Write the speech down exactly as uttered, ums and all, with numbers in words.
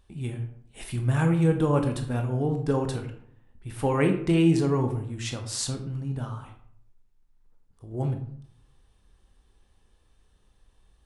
Here, if you marry your daughter to that old dotard, before eight days are over you shall certainly die. The woman